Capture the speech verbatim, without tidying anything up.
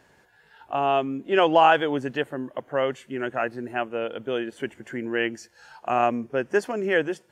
Um, you know, live, it was a different approach. You know, I didn't have the ability to switch between rigs. Um, but this one here, this